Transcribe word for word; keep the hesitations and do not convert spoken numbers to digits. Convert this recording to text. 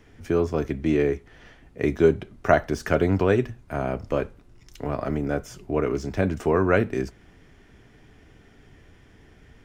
feels like it'd be a, a good practice cutting blade, uh, but, well, I mean, that's what it was intended for, right? Is